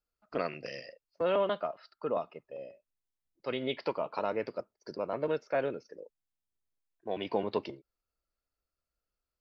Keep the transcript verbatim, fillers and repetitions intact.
パックなんで、それをなんか袋開けて、鶏肉とか唐揚げとか作って、まあ何でも使えるんですけど、もう見込むときに。